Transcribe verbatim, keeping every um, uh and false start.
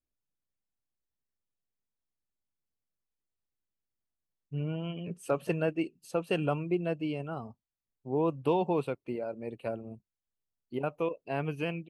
हम्म सबसे नदी सबसे लंबी नदी है ना, वो दो हो सकती है यार मेरे ख्याल में। या तो अमेजन